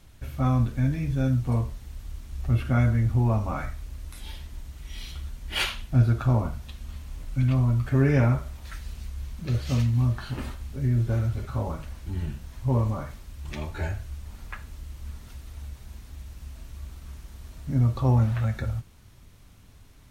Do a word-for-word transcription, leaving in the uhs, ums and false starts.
Found any Zen book prescribing who am I as a koan. You know, in Korea, there's some monks they use that as a koan. Mm. Who am I? Okay. You know, koan like a